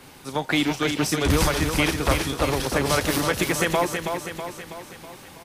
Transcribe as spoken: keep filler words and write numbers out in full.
Vão cair os dois para cima dele, mais direito, está tudo, consegue levar aqui o primeiro, fica sem mal.